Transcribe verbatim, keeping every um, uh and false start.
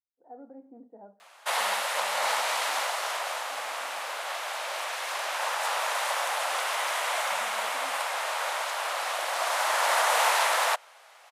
everybody seems to have.